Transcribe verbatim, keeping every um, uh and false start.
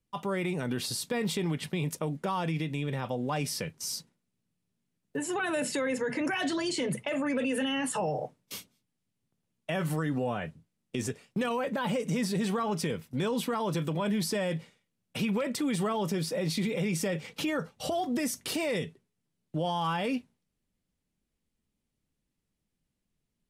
operating under suspension, which means, oh God, he didn't even have a license. This is one of those stories where, congratulations, everybody's an asshole. Everyone is. No, not his, his relative, Mills' relative, the one who said, he went to his relatives and, she, and he said, here, hold this kid. Why?